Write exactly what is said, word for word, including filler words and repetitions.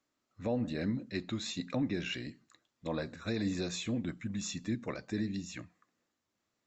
Van Diem est aussi engagé dans la réalisation de publicités pour la télévision.